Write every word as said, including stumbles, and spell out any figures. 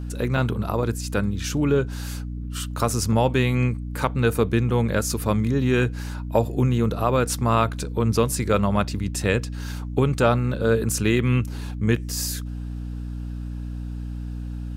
England und arbeitet sich dann in die Schule. Krasses Mobbing, kappende Verbindung erst zur Familie, auch Uni und Arbeitsmarkt und sonstiger Normativität und dann äh, ins Leben mit